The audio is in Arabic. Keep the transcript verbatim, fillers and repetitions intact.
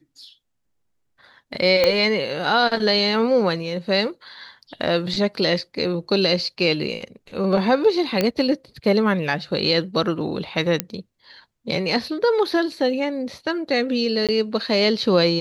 آه، يعني اه لا يعني عموما يعني فاهم. آه، بشكل أشك... بكل اشكاله يعني. وما بحبش الحاجات اللي بتتكلم عن العشوائيات برضو والحاجات دي. يعني اصل ده مسلسل يعني نستمتع بيه، لا يبقى خيال شوية.